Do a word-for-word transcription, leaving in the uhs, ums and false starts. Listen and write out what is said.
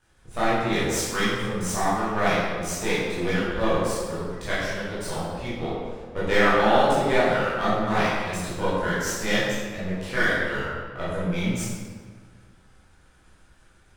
Thyatira sprang from the sovereign right of the state to interpose for the protection of its own people, but they are altogether unlike as to both their extent and the character of the means